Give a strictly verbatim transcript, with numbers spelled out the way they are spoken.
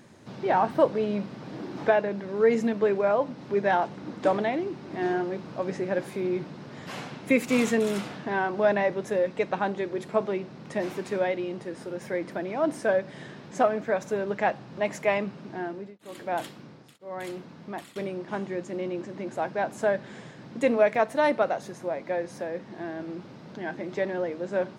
Yeah, I thought we batted reasonably well without dominating. Um, we obviously had a few fifties and um, weren't able to get the one hundred, which probably turns the two eighty into sort of three twenty odd. So something for us to look at next game. Um, we did talk about scoring match-winning hundreds and innings and things like that. So it didn't work out today, but that's just the way it goes. So um, you know, I think generally it was a